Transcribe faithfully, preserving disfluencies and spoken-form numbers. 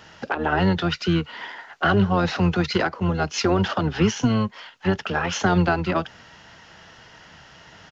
Alleine durch die Anhäufung, durch die Akkumulation von Wissen wird gleichsam dann die